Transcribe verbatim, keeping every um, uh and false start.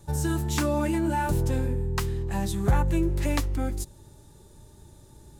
of joy and laughter as wrapping paper